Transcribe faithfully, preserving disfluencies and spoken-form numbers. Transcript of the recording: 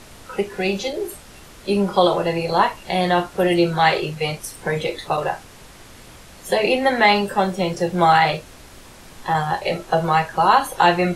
click regions. You can call it whatever you like, and I've put it in my events project folder. So in the main content of my uh, of my class, I've